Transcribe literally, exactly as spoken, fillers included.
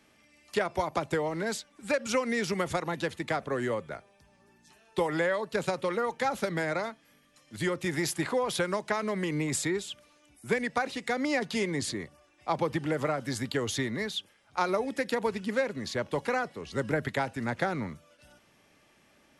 Και από απατεώνες δεν ψωνίζουμε φαρμακευτικά προϊόντα. Το λέω και θα το λέω κάθε μέρα, διότι δυστυχώς ενώ κάνω μηνύσεις δεν υπάρχει καμία κίνηση από την πλευρά της δικαιοσύνης, αλλά ούτε και από την κυβέρνηση, από το κράτος. Δεν πρέπει κάτι να κάνουν?